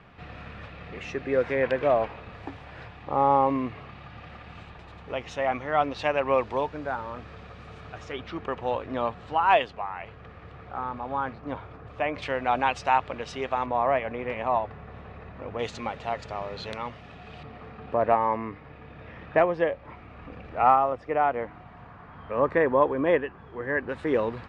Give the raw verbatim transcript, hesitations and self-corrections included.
it should be okay to go. Um, like I say, I'm here on the side of the road, broken down. A state trooper pull, you know, flies by. Um, I wanted, you know, thanks for uh, not stopping to see if I'm all right or need any help. They're wasting my tax dollars, you know. But um, that was it. Uh, let's get out of here. Okay, well, we made it. We're here at the field.